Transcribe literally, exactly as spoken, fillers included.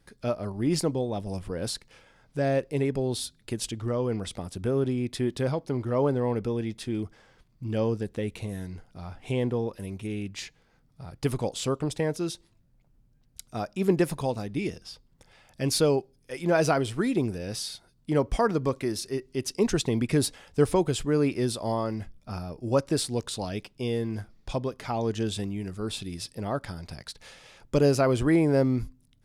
a, a reasonable level of risk that enables kids to grow in responsibility, to, to help them grow in their own ability to know that they can uh, handle and engage uh, difficult circumstances, uh, even difficult ideas. And so, you know, as I was reading this, you know, part of the book is, it, it's interesting because their focus really is on uh, what this looks like in public colleges and universities in our context. But as I was reading them,